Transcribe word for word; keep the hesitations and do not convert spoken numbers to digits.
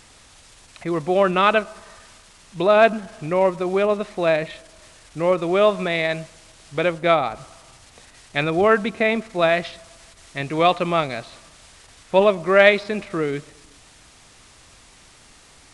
who were born not of blood, nor of the will of the flesh, nor of the will of man, but of God. And the Word became flesh and dwelt among us, full of grace and truth.